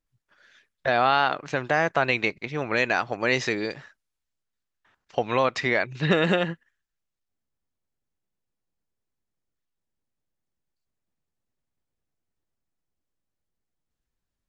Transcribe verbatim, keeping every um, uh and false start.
แต่ว่าจำได้ตอนเด็กๆที่ผมเล่นอ่ะผมไม่ได้ซื้อผมโหลดเถื่อน